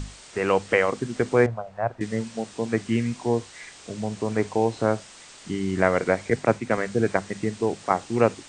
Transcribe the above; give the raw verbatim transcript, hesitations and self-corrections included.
de lo peor que tú te puedes imaginar. Tiene un montón de químicos, un montón de cosas, y la verdad es que prácticamente le estás metiendo basura a tu